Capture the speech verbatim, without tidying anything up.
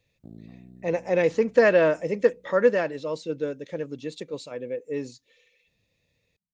And and I think that uh, I think that part of that is also the the kind of logistical side of it is